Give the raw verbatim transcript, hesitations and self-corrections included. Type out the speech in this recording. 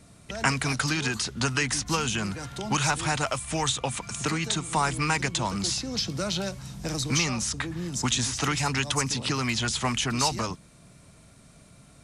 and concluded that the explosion would have had a force of three to five megatons. Minsk, which is three hundred twenty kilometers from Chernobyl,